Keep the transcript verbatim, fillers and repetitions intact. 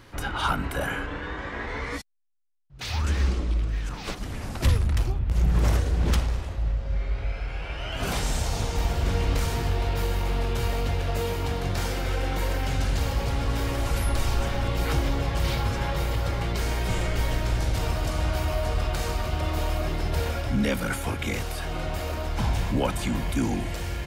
Hunter. Never forget what you do.